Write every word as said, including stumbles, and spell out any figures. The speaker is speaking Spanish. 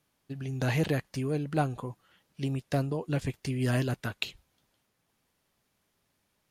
el blindaje reactivo del blanco, limitando la efectividad del ataque.